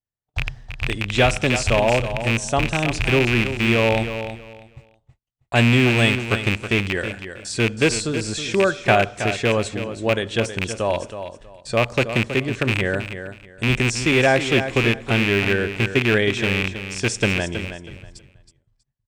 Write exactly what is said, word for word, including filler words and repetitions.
that you just installed, and sometimes it'll reveal a new link for configure. So this is a shortcut to show us what it just installed. So I'll click configure from here, and you can see it actually put it under your configuration system menu.